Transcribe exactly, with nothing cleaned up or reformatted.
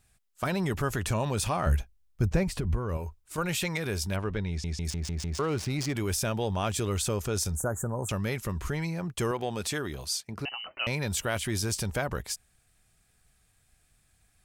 Finding your perfect home was hard, but thanks to Burrow, furnishing it has never been easy. Burrow's easy-to-assemble modular sofas and sectionals are made from premium, durable materials, including stain and scratch-resistant fabrics.